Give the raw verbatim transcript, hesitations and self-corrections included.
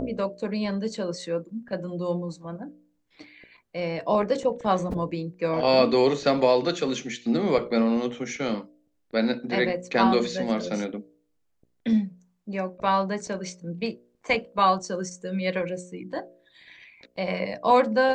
bir doktorun yanında çalışıyordum. Kadın doğum uzmanı. Ee, orada çok fazla mobbing gördüm. Aa doğru, sen Bağlı'da çalışmıştın değil mi? Bak ben onu unutmuşum. Ben direkt Evet, kendi Bağlı'da ofisim var çalıştım. sanıyordum. Yok, Bağlı'da çalıştım. Bir tek Bağlı çalıştığım yer orasıydı. Ee, orada